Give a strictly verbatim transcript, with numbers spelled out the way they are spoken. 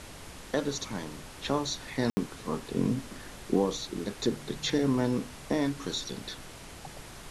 At this time, Charles Hancock was elected the chairman and president.